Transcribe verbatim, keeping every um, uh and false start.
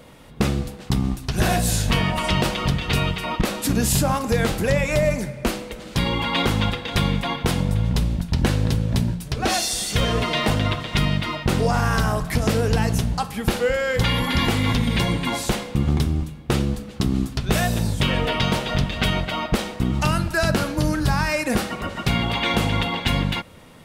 Let's to the song they're playing. Let's sway while color lights up your face. Let's sway under the moonlight.